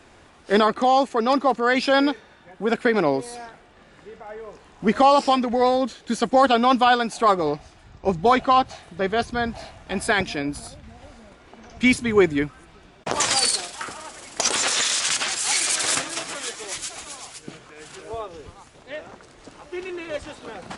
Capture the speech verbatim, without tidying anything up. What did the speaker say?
in our call for non-cooperation with the criminals. We call upon the world to support our non-violent struggle of boycott, divestment, and sanctions. Peace be with you.